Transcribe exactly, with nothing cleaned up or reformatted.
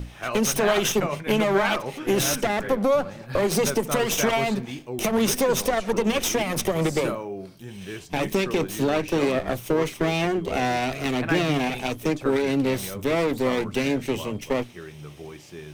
installation in Iraq is stoppable, or is this the first round? Can we still stop what the next round's going to be? I think it's likely a, a first round, uh, and again, I, I think we're in this very, very dangerous and treacherous